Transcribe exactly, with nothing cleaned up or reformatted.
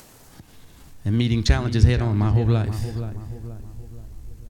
and meeting challenges head on my whole life.